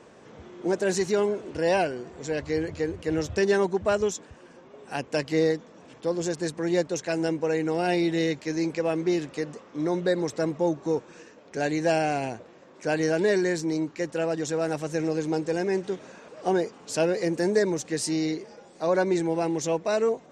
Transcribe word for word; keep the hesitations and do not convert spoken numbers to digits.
Unha transición real, o sea, que, que, que nos teñan ocupados ata que todos estes proxectos que andan por aí no aire, que din que van vir, que non vemos tampouco claridade, claridade neles, nin que traballo se van a facer no desmantelamento. Home, sabe, entendemos que si ahora mismo vamos ao paro,